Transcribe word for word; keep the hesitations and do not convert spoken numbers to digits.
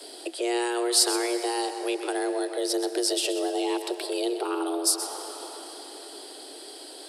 Yeah, we're sorry that we put our workers in a position where they have to pee in bottles.